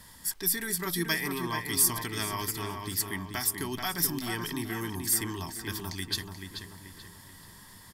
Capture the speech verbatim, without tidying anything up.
This video is brought to you by AnyUnlock, a software that allows to unlock the screen passcode, bypass M D M, and even remove SIM lock. Definitely check.